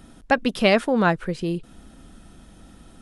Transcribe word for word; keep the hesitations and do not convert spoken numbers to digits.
But be careful, my pretty.